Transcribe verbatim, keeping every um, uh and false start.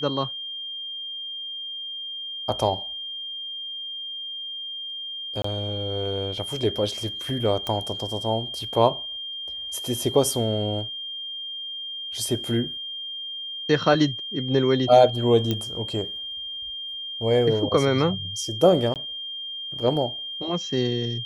D'Allah. Attends. Euh, J'avoue, je l'ai pas, je l'ai plus là. Attends, attends, attends, attends, dis pas. C'était, c'est quoi son. Je sais plus. C'est Khalid ibn al-Walid. Ah, Abdul ok. Ouais, ouais, C'est fou ouais, quand c'est même, hein? c'est dingue, hein. Vraiment. Moi, c'est